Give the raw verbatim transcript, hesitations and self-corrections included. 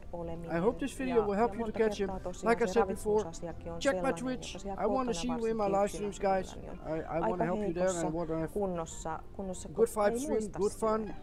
I hope this video will help you to catch him. Like I said before, check my Twitch. I want to see you in my live streams, guys. I, I want to help you there, and I want to have good five stream, good fun,